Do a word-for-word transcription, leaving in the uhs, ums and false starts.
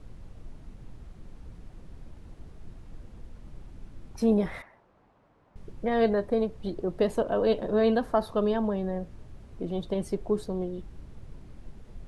Tinha. Eu ainda tenho, eu penso, eu eu ainda faço com a minha mãe, né? A gente tem esse costume